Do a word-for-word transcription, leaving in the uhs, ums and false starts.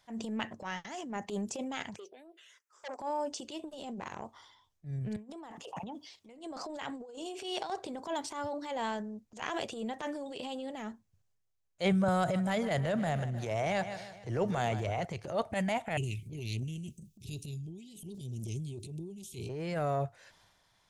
ăn thì mặn quá ấy, mà tìm trên mạng thì cũng không có chi tiết như em bảo. Ừ. Ừ, nhưng mà thì nhá, nếu như mà không giã muối với ớt thì nó có làm sao không, hay là giã vậy thì nó tăng hương vị hay như thế nào? Em ờ, em thấy là nếu mà mình giã thì lúc mà giã thì cái ớt nó nát ra liền, với lại nó, nó theo theo muối á, lúc mà mình giã nhiều cái muối nó sẽ ờ,